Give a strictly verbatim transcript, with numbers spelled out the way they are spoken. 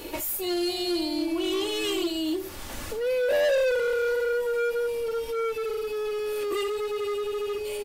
Sim, oui. Oui.